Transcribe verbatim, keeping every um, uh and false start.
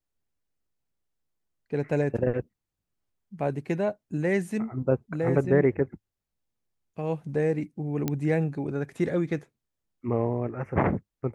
كده ثلاثة. ثلاثة. بعد كده لازم عندك محمد لازم داري كده. اه داري و- وديانج، وده ده كتير قوي كده. ما هو للأسف كنت